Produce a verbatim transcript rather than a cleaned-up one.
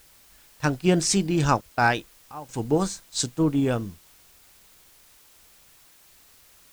Thằng Kiên xin đi học tại Alphobot Studium.